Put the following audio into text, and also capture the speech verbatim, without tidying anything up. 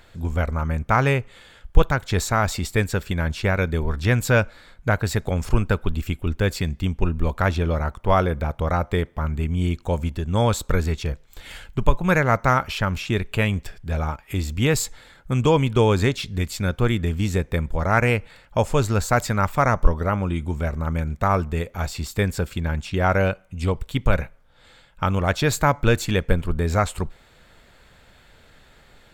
guvernamentale pot accesa asistență financiară de urgență dacă se confruntă cu dificultăți în timpul blocajelor actuale datorate pandemiei covid nouăsprezece. După cum relata Shamshir Kent de la S B S, în două mii douăzeci, deținătorii de vize temporare au fost lăsați în afara programului guvernamental de asistență financiară JobKeeper. Anul acesta, plățile pentru dezastru